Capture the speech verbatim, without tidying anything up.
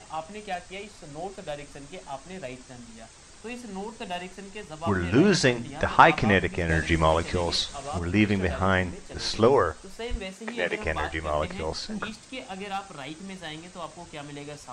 आपने क्या किया, इस नॉर्थ डायरेक्शन के आपने राइट टर्न लिया। तो इस नॉर्थ डायरेक्शन के जब we're losing the high kinetic energy molecules, we're leaving behind the slower kinetic energy molecules. East के अगर आप राइट में जाएंगे तो आपको क्या मिलेगा,